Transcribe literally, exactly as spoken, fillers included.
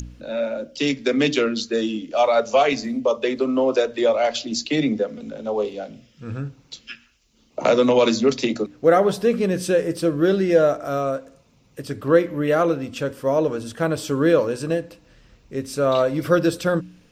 uh, take the measures they are advising, but they don't know that they are actually scaring them in, in a way. Yani. Mm-hmm. I don't know, what is your take on it? What I was thinking, it's a, it's a really, uh, uh, it's a great reality check for all of us. It's kind of surreal, isn't it? It's, uh, you've heard this term,